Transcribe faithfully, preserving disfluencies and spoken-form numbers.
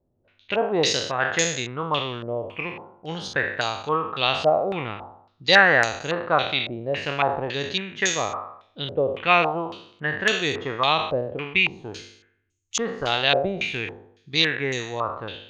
Trebuie să facem din numărul nostru un spectacol clasa unu. De aia cred că ar fi bine să mai pregătim ceva. În tot cazul, ne trebuie ceva pentru bisuri. Ce sale a bisuri? Bill Gatewater.